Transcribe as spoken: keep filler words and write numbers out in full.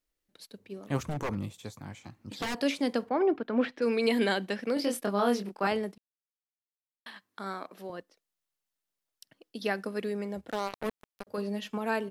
поступила. Я уж не помню, если честно, вообще. Ничего. Я точно это помню, потому что у меня на отдохнуть оставалось буквально... А, вот. Я говорю именно про такой, знаешь, моральный